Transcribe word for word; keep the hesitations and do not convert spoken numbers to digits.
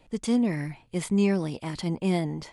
The dinner is nearly at an end.